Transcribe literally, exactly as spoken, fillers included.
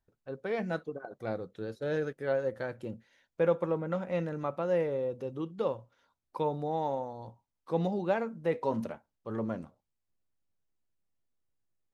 El pegue es natural, claro, tú- eso es de cada, de cada quien. Pero por lo menos en el mapa de, de Dude dos, ¿cómo, cómo jugar de contra? Por lo menos.